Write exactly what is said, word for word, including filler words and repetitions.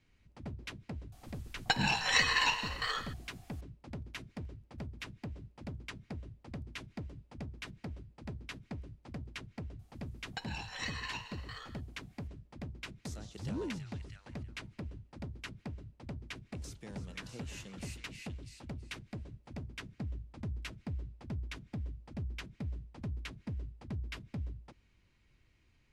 Psychedelic experimentation.